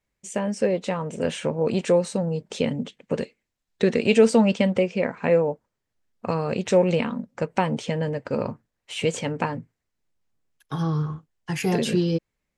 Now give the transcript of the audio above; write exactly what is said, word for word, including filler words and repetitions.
三岁这样子的时候，一周送一天，不对，对对，一周送一天 daycare，还有呃一周两个半天的那个学前班。哦，还是要对对去